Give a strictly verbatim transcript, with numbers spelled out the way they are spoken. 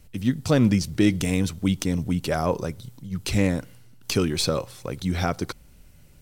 if you're playing these big games week in, week out, like you can't kill yourself. Like you have to